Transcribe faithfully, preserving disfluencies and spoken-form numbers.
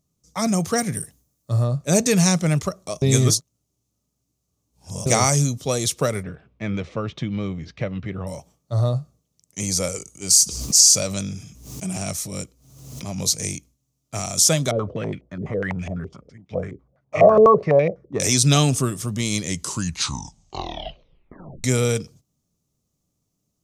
I know Predator. Uh huh. And that didn't happen in Pre- uh, yeah. The guy who plays Predator in the first two movies, Kevin Peter Hall. Uh huh. He's a this seven and a half foot, almost eight. Uh, same guy who played in Harry and Henderson. He played. Oh, okay. Yeah, he's known for for being a creature. Good.